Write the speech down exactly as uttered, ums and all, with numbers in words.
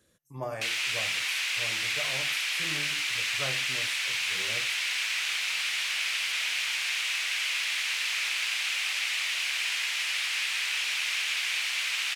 My wife pointed out to me the brightness of the lead.